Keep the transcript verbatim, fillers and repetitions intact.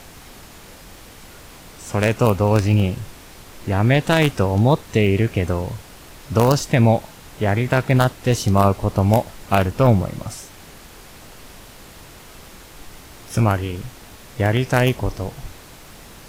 それと同時に、やめたいと思っているけど、どうしてもやりたくなってしまうこともあると思います。つまり、やりたいこと、